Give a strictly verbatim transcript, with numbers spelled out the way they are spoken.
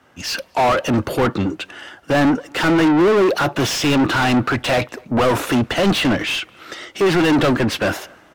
are important, then can they really at the same time protect wealthy pensioners? Here's William Duncan Smith.